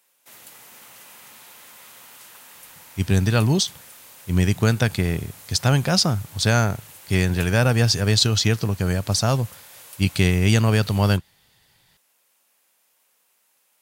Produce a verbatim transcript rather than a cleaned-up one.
Y prendí la luz y me di cuenta que, que estaba en casa. O sea, que en realidad había, había sido cierto lo que había pasado y que ella no había tomado en